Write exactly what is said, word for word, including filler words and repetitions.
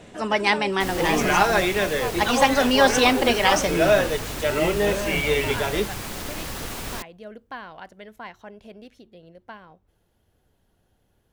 Acompañarme, hermano, gracias. Nada, aquí están conmigo siempre, gracias. ฝ่ายเดียวหรือเปล่าอาจจะเป็นฝ่ายคอนเทนต์ที่ผิดอย่างนี้หรือเปล่า